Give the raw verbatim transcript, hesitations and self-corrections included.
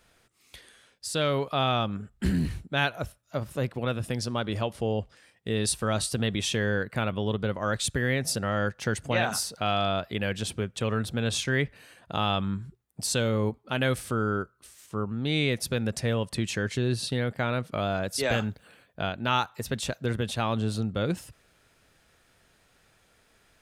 So, um, Matt, I, I think one of the things that might be helpful is for us to maybe share kind of a little bit of our experience in our church plants, yeah. uh, you know, just with children's ministry. Um, so I know for, for me, it's been the tale of two churches, you know, kind of, uh, it's yeah. been, uh, not, it's been, ch- there's been challenges in both.